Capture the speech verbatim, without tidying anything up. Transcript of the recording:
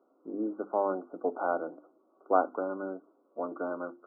We use the following simple patterns: flat grammars, one grammar,